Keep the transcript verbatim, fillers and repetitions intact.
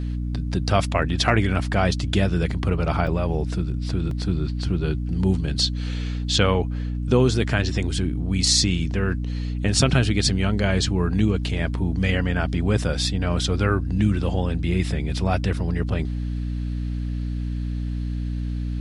the, the tough part. It's hard to get enough guys together that can put them at a high level through the through the through the through the movements. So those are the kinds of things we see. They're, and sometimes we get some young guys who are new at camp who may or may not be with us. You know, so they're new to the whole N B A thing. It's a lot different when you're playing